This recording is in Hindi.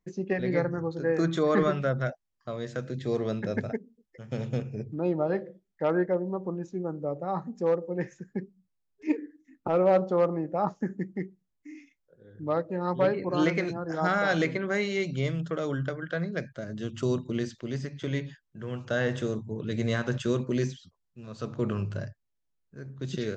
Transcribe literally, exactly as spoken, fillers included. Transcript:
किसी के भी घर लेकिन में घुस तू तू चोर गए। बनता था, हमेशा तू चोर बनता था। नहीं भाई, कभी कभी मैं पुलिस भी बनता था, चोर पुलिस। हर बार चोर नहीं था। बाकी हाँ भाई, लेकिन पुराने लेकिन दिन यार याद तो हाँ, आते लेकिन हैं। भाई ये गेम थोड़ा उल्टा पुल्टा नहीं लगता है? जो चोर पुलिस, पुलिस एक्चुअली ढूंढता है चोर को, लेकिन यहाँ तो चोर पुलिस सबको ढूंढता है। कुछ